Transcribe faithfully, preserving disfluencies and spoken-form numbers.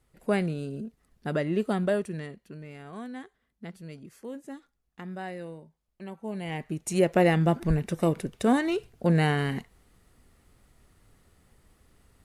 kuwa ni mabadiliko ambayo tumeyaona na tumejifunza, ambayo unakuwa unayapitia pale ambapo unatoka utotoni, una